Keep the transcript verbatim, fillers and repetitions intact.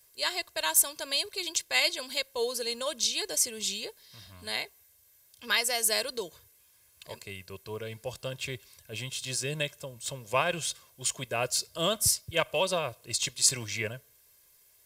E a recuperação também, o que a gente pede é um repouso ali no dia da cirurgia, uhum. né? Mas é zero dor. Ok, doutora, é importante a gente dizer, né, que tão, são vários os cuidados antes e após a, esse tipo de cirurgia, né?